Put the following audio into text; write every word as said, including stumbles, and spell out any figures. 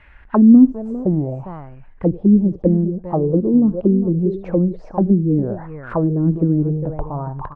I must say that he has been a little lucky in his choice of a year for inaugurating the pond.